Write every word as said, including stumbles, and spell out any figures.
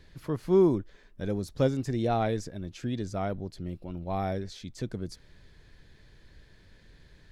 for food, that it was pleasant to the eyes, and a tree desirable to make one wise. She took of its